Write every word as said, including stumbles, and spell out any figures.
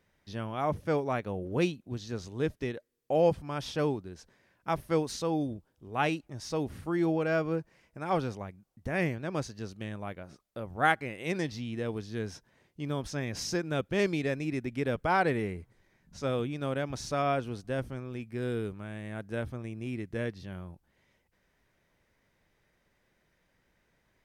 Joan, I felt like a weight was just lifted off my shoulders. I felt so light and so free or whatever. And I was just like, damn, that must have just been like a, a rocket energy that was just, you know what I'm saying, sitting up in me that needed to get up out of there. So, you know, that massage was definitely good, man. I definitely needed that, Joan.